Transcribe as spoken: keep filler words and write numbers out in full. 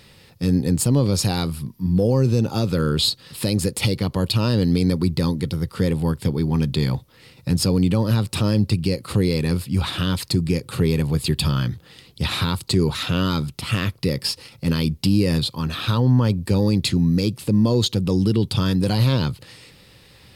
And and some of us have more than others things that take up our time and mean that we don't get to the creative work that we want to do. And so when you don't have time to get creative, you have to get creative with your time. You have to have tactics and ideas on how am I going to make the most of the little time that I have.